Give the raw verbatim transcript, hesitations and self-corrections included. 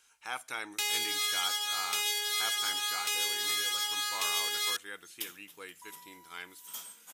halftime ending shot, uh, halftime shot there where he made it like from far out. And of course, you had to see it replayed fifteen times.